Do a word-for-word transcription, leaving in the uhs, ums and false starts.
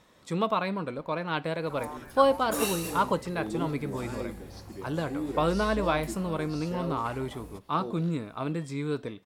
ചുമ്മാ പറയുമ്പോണ്ടല്ലോ കുറേ നാട്ടുകാരൊക്കെ പറയും പോയപ്പോൾ ആർക്ക് പോയി, ആ കൊച്ചിൻ്റെ അച്ഛനും അമ്മയ്ക്കും പോയി എന്ന് പറയും. അല്ല കേട്ടോ, പതിനാല് വയസ്സെന്ന് പറയുമ്പോൾ നിങ്ങളൊന്ന് ആലോചിച്ച് നോക്കൂ. ആ കുഞ്ഞ് അവൻ്റെ ജീവിതത്തിൽ